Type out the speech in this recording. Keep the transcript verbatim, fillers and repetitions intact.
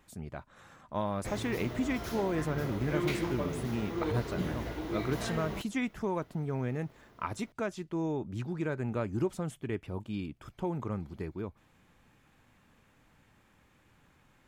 습니다. 어, 사실 에이피지에이 투어에서는 우리나라 선수들 우승이 많았잖아요. 어, 그렇지만 피지에이 투어 같은 경우에는 아직까지도 미국이라든가 유럽 선수들의 벽이 두터운 그런 무대고요.